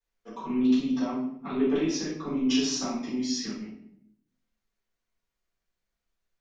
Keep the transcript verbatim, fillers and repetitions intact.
Con Nikita alle prese con incessanti missioni.